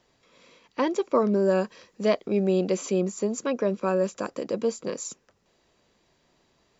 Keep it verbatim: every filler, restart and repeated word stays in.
And a formula that remained the same since my grandfather started the business.